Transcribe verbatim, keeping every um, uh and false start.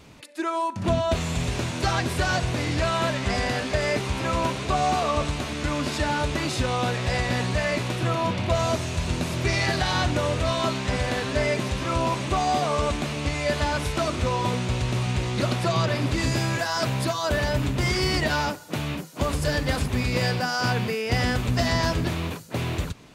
Elektropop, dags att vi gör elektropop. Brorsan vi kör elektropop. Spelar någon roll, elektropop. Hela Stockholm. Jag tar en gura, tar en bira. Och sen jag spelar med en vän.